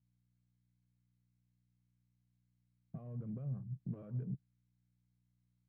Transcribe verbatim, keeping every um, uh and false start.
اه جنبها. بعد